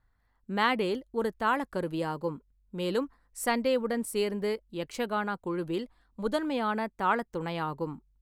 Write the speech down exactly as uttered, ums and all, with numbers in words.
Model ஒரு தாளக் கருவியாகும், மேலும் சண்டேவுடன் சேர்ந்து யக்ஷகானா குழுவில் முதன்மையான தாளத் துணையாகும்.